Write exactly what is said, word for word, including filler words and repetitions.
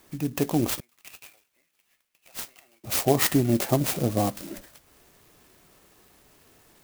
Die Deckungsmöglichkeiten das von einem bevorstehenden Kampf erwarten.